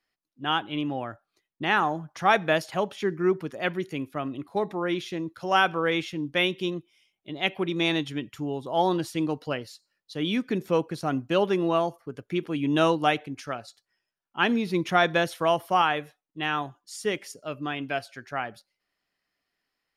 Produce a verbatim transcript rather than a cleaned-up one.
Not anymore. Now, TribeVest helps your group with everything from incorporation, collaboration, banking, and equity management tools all in a single place, so you can focus on building wealth with the people you know, like, and trust. I'm using TribeVest for all five, now six of my investor tribes.